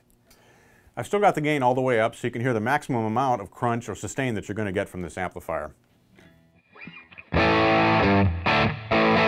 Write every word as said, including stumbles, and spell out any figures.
I've still got the gain all the way up so you can hear the maximum amount of crunch or sustain that you're going to get from this amplifier.